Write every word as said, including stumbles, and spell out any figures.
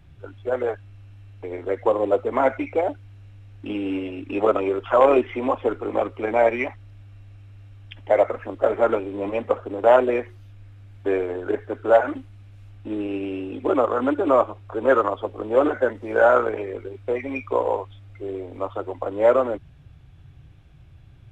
presenciales eh, de acuerdo a la temática, y, y bueno, y el sábado hicimos el primer plenario para presentar ya los lineamientos generales de, de este plan. Y bueno, realmente nos, primero nos sorprendió la cantidad de, de técnicos que nos acompañaron en